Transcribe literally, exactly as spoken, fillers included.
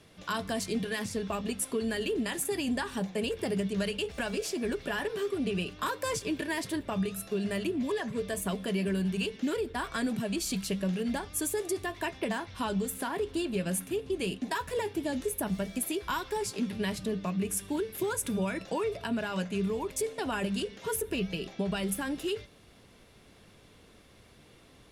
Akash international public school ನಲ್ಲಿ ನರ್ಸರಿಯಿಂದ ಹತ್ತನೇ ತರಗತಿವರೆಗೆ ಪ್ರವೇಶಗಳು ಪ್ರಾರಂಭಗೊಂಡಿವೆ. ಆಕಾಶ್ ಇಂಟರ್ನ್ಯಾಷನಲ್ ಪಬ್ಲಿಕ್ ಸ್ಕೂಲ್ ನಲ್ಲಿ ಮೂಲಭೂತ ಸೌಕರ್ಯಗಳೊಂದಿಗೆ ನುರಿತ ಅನುಭವಿ ಶಿಕ್ಷಕ ವೃಂದ, ಸುಸಜ್ಜಿತ ಕಟ್ಟಡ ಹಾಗೂ ಸಾರಿಗೆ ವ್ಯವಸ್ಥೆ ಇದೆ. ದಾಖಲಾತಿಗಾಗಿ ಸಂಪರ್ಕಿಸಿ Akash international public school, first ward, old Amaravati road, ಚಿತ್ತವಾಡಗಿ, Hosapete. Mobile ಸಂಖ್ಯೆ